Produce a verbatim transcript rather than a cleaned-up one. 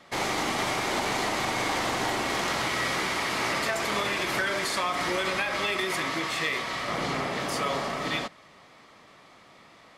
testimony to fairly soft wood, and that blade is in good shape. So